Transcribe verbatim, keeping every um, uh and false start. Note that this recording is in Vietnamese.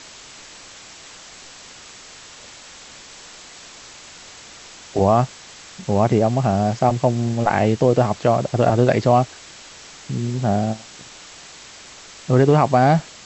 Ủa, ủa thì ông hả, sao ông không lại tôi tôi học cho, à, tôi, à, tôi dạy cho. Ừ, hả, tôi tôi học mà.